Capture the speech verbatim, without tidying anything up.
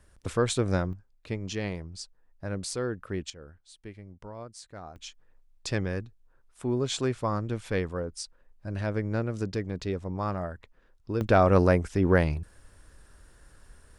The first of them, King James, an absurd creature, speaking broad Scotch, timid, foolishly fond of favorites, and having none of the dignity of a monarch, lived out a lengthy reign.